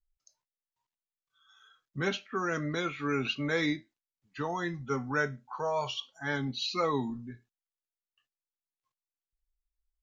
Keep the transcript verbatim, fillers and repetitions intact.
Mister and Missus Nate joined the Red Cross and sewed.